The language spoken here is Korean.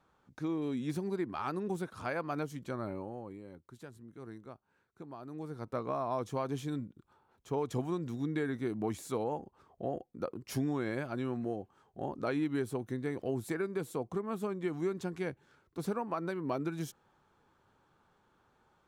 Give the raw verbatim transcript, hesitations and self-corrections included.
그 이성들이 많은 곳에 가야 만날 수 있잖아요. 예, 그렇지 않습니까? 그러니까 그 많은 곳에 갔다가 아, 저 아저씨는 저 저분은 누군데 이렇게 멋있어? 어, 나, 중후해? 아니면 뭐 어, 나이에 비해서 굉장히 어우 세련됐어. 그러면서 이제 우연찮게 또 새로운 만남이 만들어질 수.